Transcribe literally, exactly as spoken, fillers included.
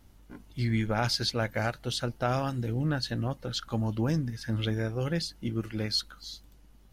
y vivaces lagartos saltaban de unas en otras como duendes, enredadores y burlescos.